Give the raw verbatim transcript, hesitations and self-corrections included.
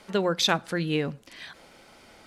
the workshop for you.